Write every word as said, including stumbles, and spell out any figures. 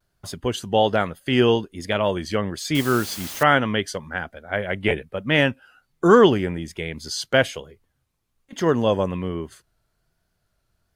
to push the ball down the field. He's got all these young receivers. He's trying to make something happen. I, I get it. But, man, early in these games especially, get Jordan Love on the move.